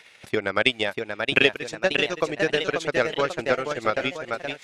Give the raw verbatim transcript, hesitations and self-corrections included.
Mariña, representante do Comité de Empresa de Alcoa sentaronse en Madrid,